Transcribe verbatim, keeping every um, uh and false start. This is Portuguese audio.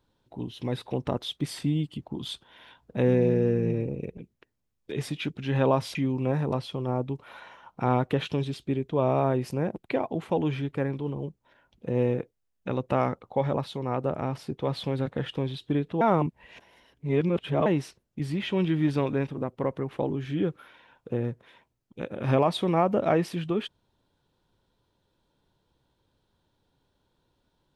mais contatos psíquicos, Hum, é, esse tipo de relação, né, relacionado a questões espirituais, né? Porque a ufologia, querendo ou não, é, ela está correlacionada a situações, a questões espirituais. Em termos reais, existe uma divisão dentro da própria ufologia é, é, relacionada a esses dois